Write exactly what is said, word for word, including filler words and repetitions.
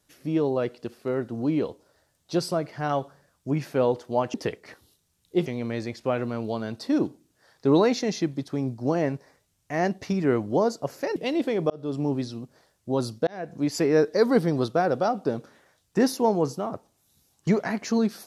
feel like the third wheel, just like how we felt watching Tick, if Amazing Spider-Man one and two. The relationship between Gwen and Peter was offensive. Anything about those movies was bad. We say that everything was bad about them. This one was not. You actually